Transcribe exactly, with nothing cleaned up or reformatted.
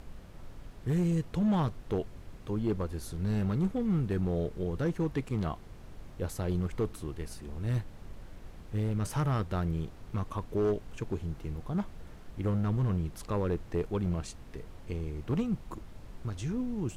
えー、トマトといえばですね、まあ、日本でも代表的な野菜の一つですよね。えーまあ、サラダに、まあ、加工食品っていうのかな、いろんなものに使われておりまして、えー、ドリンク、まあ、ジュー